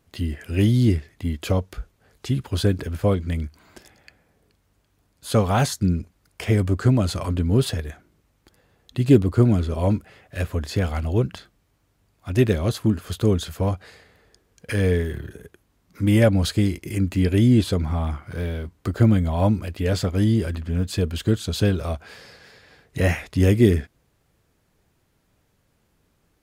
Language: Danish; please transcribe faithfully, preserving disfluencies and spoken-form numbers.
de rige, de top ti procent af befolkningen. Så resten kan jo bekymre sig om det modsatte. De kan jo bekymre sig om at få det til at rende rundt. Og det er der også fuld forståelse for. Øh, mere måske end de rige, som har øh, bekymringer om, at de er så rige, og de bliver nødt til at beskytte sig selv. Og ja, de har ikke